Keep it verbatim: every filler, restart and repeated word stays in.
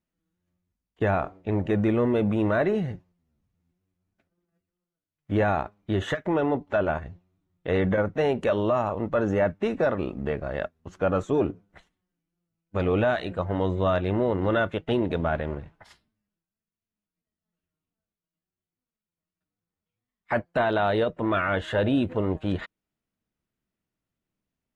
क्या इनके दिलों में बीमारी है, या ये शक में मुब्तला है, या ये डरते हैं कि अल्लाह उन पर ज्यादती कर देगा या उसका रसूल। बल उलाइका हुमुज़ ज़ालिमून, मुनाफिकीन के बारे में। हत्ता ला यत्मअ शरीफुन फी